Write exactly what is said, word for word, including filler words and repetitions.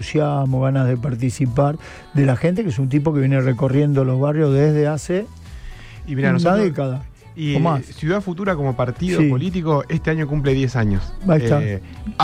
entusiasmo, ganas de participar de la gente, que es un tipo que viene recorriendo los barrios desde hace y mirá, una nosotros, década. Y Ciudad Futura como partido sí. político este año cumple diez años. Ahí está. Eh,